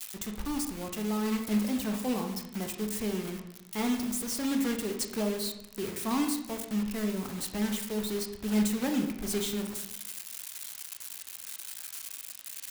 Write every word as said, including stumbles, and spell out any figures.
to pass the waterline and enter Holland met with failure, and as the summer drew to its close, the advance of Imperial and Spanish forces began to regain possession of